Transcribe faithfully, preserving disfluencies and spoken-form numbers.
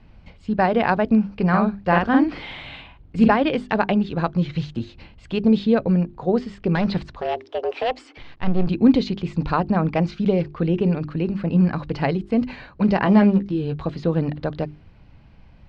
Sie beide arbeiten genau, genau daran. Sie beide ist aber eigentlich überhaupt nicht richtig. Es geht nämlich hier um ein großes Gemeinschaftsprojekt gegen Krebs, an dem die unterschiedlichsten Partner und ganz viele Kolleginnen und Kollegen von Ihnen auch beteiligt sind. Unter anderem die Professorin Doktor